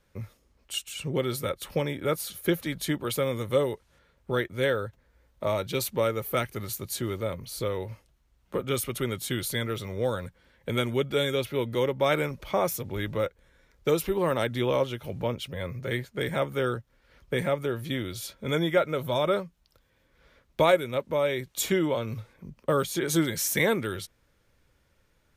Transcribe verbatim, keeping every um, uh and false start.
what is that, twenty, that's fifty-two percent of the vote right there, uh, just by the fact that it's the two of them. So, but just between the two, Sanders and Warren. And then would any of those people go to Biden? Possibly, but those people are an ideological bunch, man. They they have their they have their views. And then you got Nevada, Biden up by two on, or excuse me, Sanders